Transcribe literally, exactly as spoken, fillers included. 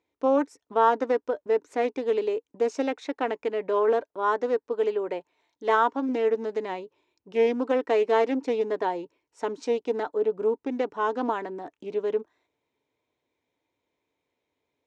sports വാതുവെപ്പ് വെബ്സൈറ്റുകളിലെ ദശലക്ഷക്കണക്കിന് dollar വാതുവെപ്പുകളിലൂടെ ലാഭം നേടുന്നതിനായി ഗെയിമുകൾ കൈകാര്യം ചെയ്യുന്നതായി സംശയിക്കുന്ന ഒരു ഗ്രൂപ്പിന്റെ ഭാഗമാണെന്ന് ഇരുവരും